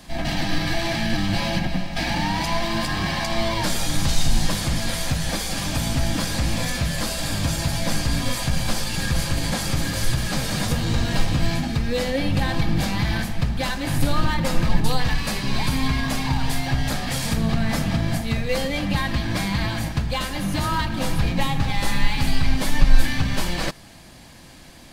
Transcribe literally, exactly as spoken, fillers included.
Really got me down, got me so I don't know what I'm doing. Boy, you really got me down, got me so I can't see back now.